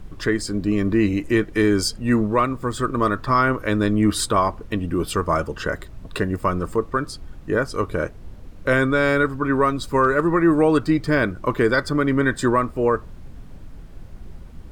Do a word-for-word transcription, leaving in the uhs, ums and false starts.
chase in D and D, it is you run for a certain amount of time and then you stop and you do a survival check. Can you find their footprints? Yes? Okay. And then everybody runs for... Everybody roll a D ten. Okay, that's how many minutes you run for.